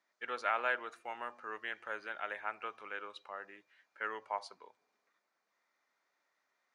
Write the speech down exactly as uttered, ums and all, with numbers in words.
It was allied with former Peruvian President Alejandro Toledo's party, Peru Possible.